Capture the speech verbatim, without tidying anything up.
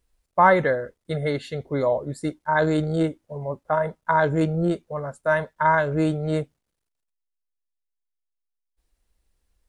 spider in Haitian Creole. You see araignée one more time, araignée one last time, araignée.